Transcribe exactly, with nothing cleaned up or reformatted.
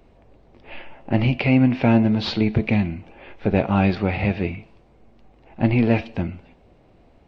And he came and found them asleep again, for their eyes were heavy. And he left them